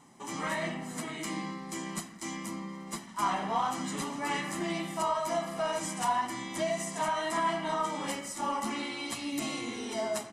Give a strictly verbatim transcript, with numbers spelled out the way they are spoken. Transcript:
Break free. I want to break free for the first time. This time I know it's for real.